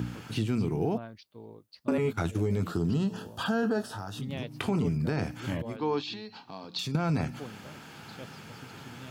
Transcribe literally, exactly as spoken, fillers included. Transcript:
기준으로 은행이 가지고 있는 금이 팔백사십육 톤인데 이것이 지난해